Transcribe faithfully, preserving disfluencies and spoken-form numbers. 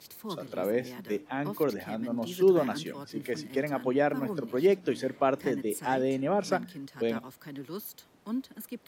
a través de Anchor dejándonos su donación. Así que si quieren apoyar nuestro proyecto y ser parte de A D N Barça, pueden